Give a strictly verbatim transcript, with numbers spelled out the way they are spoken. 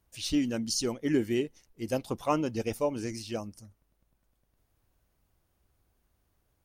afficher une ambition élevée et d'entreprendre des réformes exigeantes.